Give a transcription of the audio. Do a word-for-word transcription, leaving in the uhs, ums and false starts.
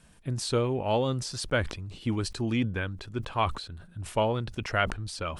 And so, all unsuspecting, he was to lead them to the toxin and fall into the trap himself.